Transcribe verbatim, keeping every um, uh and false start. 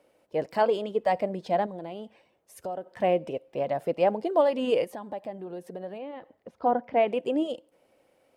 Kali ini kita akan bicara mengenai skor kredit ya David ya. Mungkin boleh disampaikan dulu sebenarnya skor kredit ini